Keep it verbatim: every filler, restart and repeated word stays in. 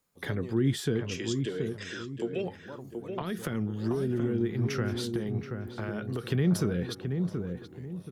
kind of research is doing. But what, but what I found really, really interesting uh, looking into this, looking into this,